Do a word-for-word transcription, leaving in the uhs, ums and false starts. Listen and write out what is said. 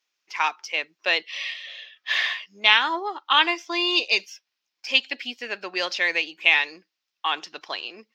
top tip. But now, honestly, it's take the pieces of the wheelchair that you can onto the plane.